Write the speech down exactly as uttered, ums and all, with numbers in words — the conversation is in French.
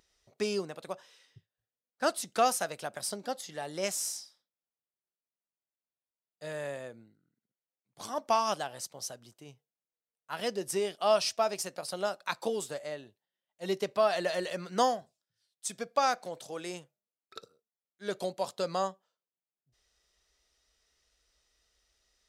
P ou n'importe quoi. Quand tu casses avec la personne, quand tu la laisses, euh, prends part de la responsabilité. Arrête de dire, ah, oh, je suis pas avec cette personne-là à cause de elle. Elle était pas, elle, elle, elle, non, tu peux pas contrôler le comportement